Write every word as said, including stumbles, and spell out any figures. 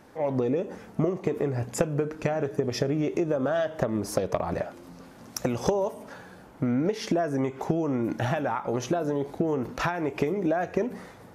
معضلة ممكن انها تسبب كارثة بشرية اذا ما تم السيطرة عليها. الخوف مش لازم يكون هلع ومش لازم يكون بانيكينج، لكن